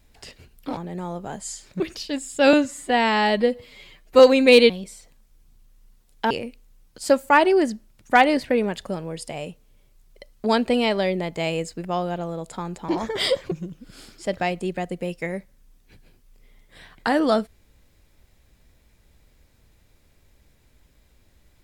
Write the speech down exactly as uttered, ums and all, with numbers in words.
on in all of us, which is so sad, but we made it nice. Uh, so Friday was Friday was pretty much Clone Wars Day. One thing I learned that day is we've all got a little tauntaun, said by D. Bradley Baker. I love